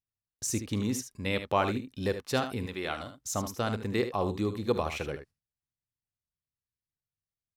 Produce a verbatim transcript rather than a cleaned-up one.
സിക്കിമീസ്, നേപ്പാളി, ലെപ്ച എന്നിവയാണ് സംസ്ഥാനത്തിന്റെ ഔദ്യോഗിക ഭാഷകൾ.